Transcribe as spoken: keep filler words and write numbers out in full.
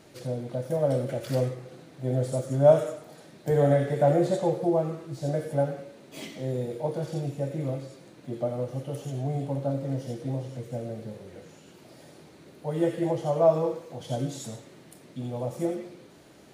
la educación a la educación de nuestra ciudad, pero en el que también se conjugan y se mezclan eh, otras iniciativas que para nosotros es muy importante y nos sentimos especialmente orgullosos. Hoy aquí hemos hablado, o se ha visto, innovación,